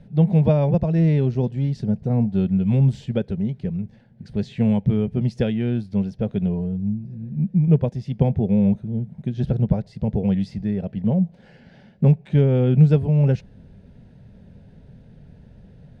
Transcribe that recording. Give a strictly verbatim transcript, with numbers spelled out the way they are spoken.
Donc on va, on va parler aujourd'hui, ce matin, de, de monde subatomique, expression un peu, un peu mystérieuse dont j'espère que nos, nos participants pourront, que j'espère que nos participants pourront élucider rapidement. Donc euh, nous avons la